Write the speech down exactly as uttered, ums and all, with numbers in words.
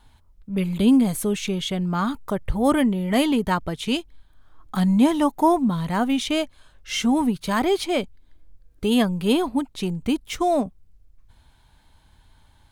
Building એસોસિએશનમાં કઠોર નિર્ણય લીધા પછી અન્ય લોકો મારા વિશે શું વિચારે છે તે અંગે હું ચિંતિત છું.